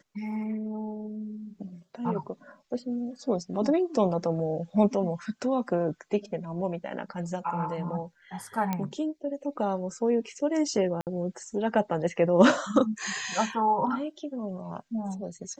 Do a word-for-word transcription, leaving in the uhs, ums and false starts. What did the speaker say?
へえ。体あ、力、私もそうですね。バドミントンだともう、本当もうフットワークできてなんぼみたいな感じだったので、あもあ、確かう、もうに。筋トレとか、もうそういう基礎練習はもう辛かったんですけど、うん、あと、体機能は、うん。そうですね。